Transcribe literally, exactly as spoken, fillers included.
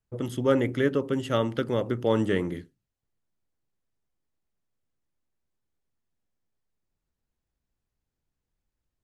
अपन सुबह निकले तो अपन शाम तक वहां पे पहुंच जाएंगे।